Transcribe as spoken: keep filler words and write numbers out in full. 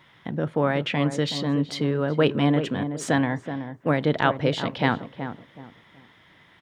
before I transitioned to a weight management center where I did outpatient count.